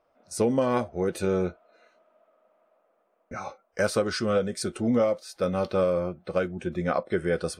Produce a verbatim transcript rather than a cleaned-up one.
Sommer. Heute, ja, erst habe ich schon mal nichts zu tun gehabt. Dann hat er drei gute Dinge abgewehrt. Das